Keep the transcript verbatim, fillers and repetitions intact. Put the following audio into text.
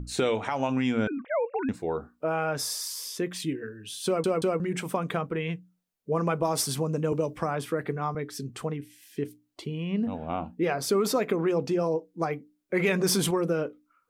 So how long were you in for? Uh, six years. So I, so I have a mutual fund company. One of my bosses won the Nobel Prize for Economics in twenty fifteen. Oh, wow. Yeah. So it was like a real deal. Like, again, this is where the